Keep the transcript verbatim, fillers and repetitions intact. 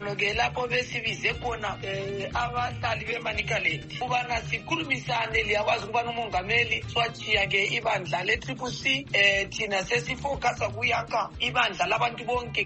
Nogelapo besibize khona abahlali beManicaland ubana sikhulumisane liyakwazi ukuba umongameli swachiya ke ibandla le Triple C eh thina sesifocus kuyakha ibandla labantu bonke